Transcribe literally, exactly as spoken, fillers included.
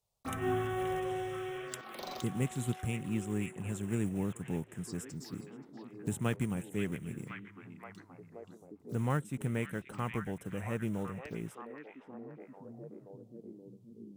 It mixes with paint easily and has a really workable consistency. This might be my favorite medium. The marks you can make are comparable to the heavy molding paste.